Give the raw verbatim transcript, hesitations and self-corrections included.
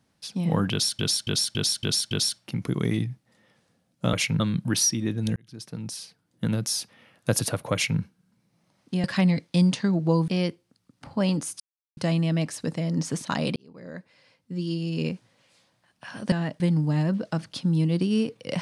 yeah. or just, just, just, just, just, just completely uh, um, receded in their existence. And that's, that's a tough question. Yeah. Kind of interwoven. It points to dynamics within society where the, uh, that web of community